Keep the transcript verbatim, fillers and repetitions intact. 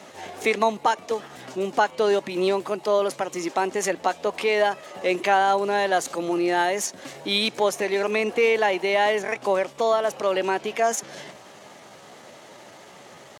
firma un pacto, un pacto de opinión con todos los participantes. El pacto queda en cada una de las comunidades y posteriormente la idea es recoger todas las problemáticas